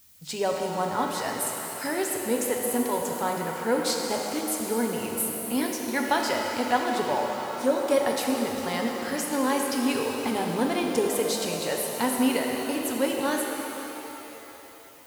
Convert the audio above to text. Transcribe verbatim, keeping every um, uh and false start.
G L P one options. Hers makes it simple to find an approach that fits your needs and your budget if eligible. You'll get a treatment plan personalized to you and unlimited dosage changes as needed. It's weight loss